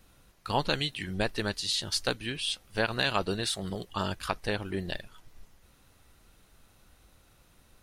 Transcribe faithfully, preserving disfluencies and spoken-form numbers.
Grand ami du mathématicien Stabius, Werner a donné son nom à un cratère lunaire.